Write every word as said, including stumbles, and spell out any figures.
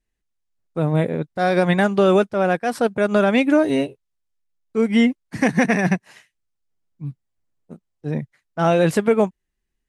Pues me- estaba caminando de vuelta para la casa esperando la micro y Tuki. Sí. No, él siempre